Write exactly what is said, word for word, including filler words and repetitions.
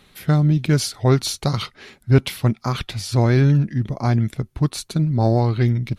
förmiges Holzdach wird von acht Säulen über einem verputzten Mauerring